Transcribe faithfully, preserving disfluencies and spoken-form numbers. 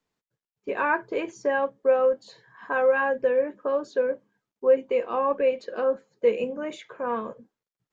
The act itself brought Haraldr closer within the orbit of the English crown.